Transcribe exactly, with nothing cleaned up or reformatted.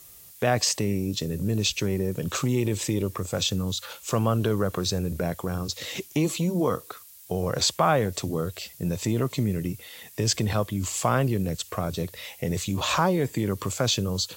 backstage and administrative and creative theater professionals from underrepresented backgrounds. If you work or aspire to work in the theater community, this can help you find your next project. And if you hire theater professionals